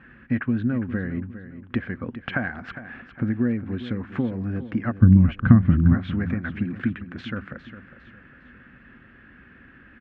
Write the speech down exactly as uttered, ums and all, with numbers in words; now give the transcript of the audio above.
It was no very difficult task, for the grave was so full that the uppermost coffin was within a few feet of the surface.